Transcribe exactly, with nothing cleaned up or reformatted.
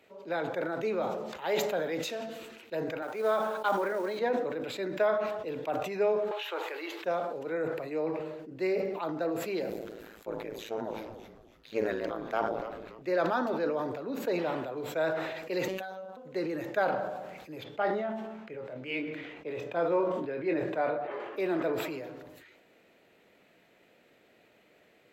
La alternativa a esta derecha, la alternativa a Moreno Bonilla, lo representa el Partido Socialista Obrero Español de Andalucía, porque somos quienes levantamos de la mano de los andaluces y las andaluzas el estado de bienestar en España, pero también el estado del bienestar en Andalucía.